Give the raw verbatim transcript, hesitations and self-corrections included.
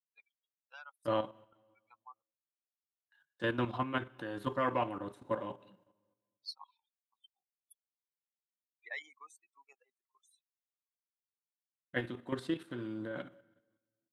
اه، سيدنا محمد ذكر أربع مرات في القرآن. آية الكرسي في ال